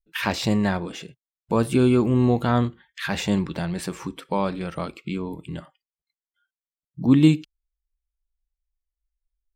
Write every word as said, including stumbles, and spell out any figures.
خشن نباشه. بازیای اون موقع هم خشن بودن مثل فوتبال یا راگبی و اینا. گولیک